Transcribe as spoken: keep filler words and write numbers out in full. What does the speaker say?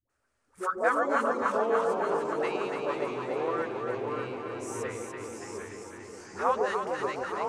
For everyone who calls on the name of the Lord will be saved. How then can they call